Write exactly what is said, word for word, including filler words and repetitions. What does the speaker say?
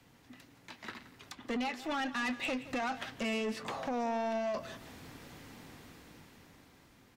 The next one I picked up is called